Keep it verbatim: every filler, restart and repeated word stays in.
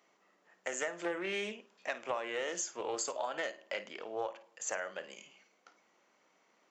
Exemplary employers were also honoured at the award ceremony.